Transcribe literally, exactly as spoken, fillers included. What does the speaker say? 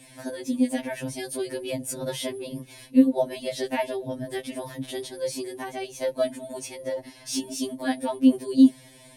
可能今天在这儿首先做一个免责的声明，因为我们也是带着我们的这种很真诚的心跟大家一起来关注目前的新型冠状病毒疫